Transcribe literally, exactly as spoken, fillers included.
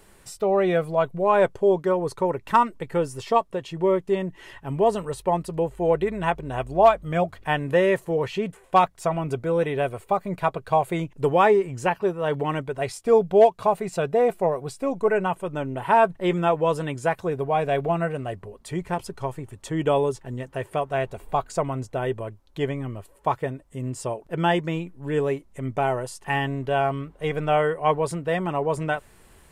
story of like why a poor girl was called a cunt because the shop that she worked in and wasn't responsible for didn't happen to have light milk, and therefore she'd fucked someone's ability to have a fucking cup of coffee the way exactly that they wanted, but they still bought coffee, so therefore it was still good enough for them to have, even though it wasn't exactly the way they wanted, and they bought two cups of coffee for two dollars, and yet they felt they had to fuck someone's day by giving them a fucking insult. It made me really embarrassed, and um, even though I wasn't them and I wasn't that